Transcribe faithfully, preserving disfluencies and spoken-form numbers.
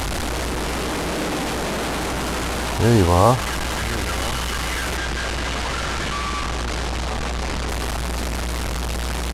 There you are.